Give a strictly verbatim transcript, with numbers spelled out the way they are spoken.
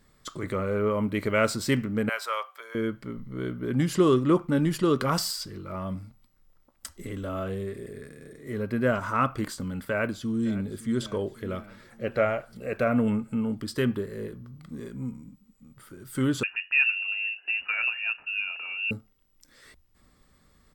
sgu ikke, om det kan være så simpelt, men altså øh, øh, nyslået, lugten af nyslået græs, eller, eller, øh, eller det der harpiks, når man færdes ude ja, i en fyrskov, ja, eller at der, at der er nogle, nogle bestemte øh, øh, følelser.